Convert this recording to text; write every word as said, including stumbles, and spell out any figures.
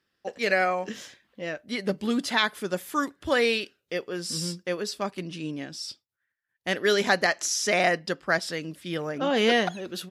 you know, yeah, the blue tack for the fruit plate. It was, mm-hmm. it was fucking genius. And it really had that sad, depressing feeling. Oh, yeah. It was